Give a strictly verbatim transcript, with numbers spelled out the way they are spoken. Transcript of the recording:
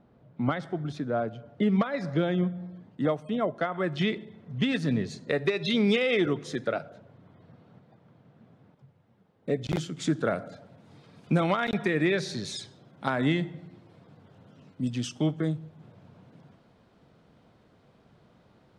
mais publicidade e mais ganho, e ao fim e ao cabo é de business, é de dinheiro que se trata. É disso que se trata. Não há interesses aí, me desculpem,